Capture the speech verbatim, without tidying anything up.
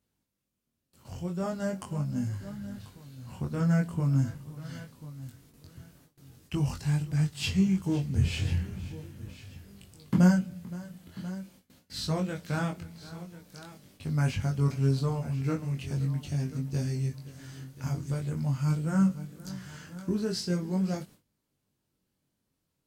خدا نکنه خدا نکنه دختر بچه‌ای گم بشه. من سال قبل که مشهد الرضا اونجا نوکری میکردیم دهه اول محرم، روز سوم رفت